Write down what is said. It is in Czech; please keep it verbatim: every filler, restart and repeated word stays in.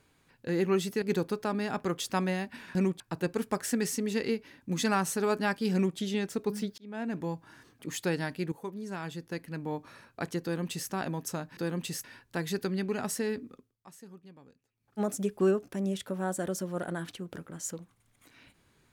Je důležité, kdo to tam je a proč tam je hnutí. A teprve pak si myslím, že i může následovat nějaký hnutí, že něco pocítíme, nebo už to je nějaký duchovní zážitek, nebo ať je to jenom čistá emoce, to je jenom čist. Takže to mě bude asi, asi hodně bavit. Moc děkuju, paní Ježková, za rozhovor a návštěvu Proklasu.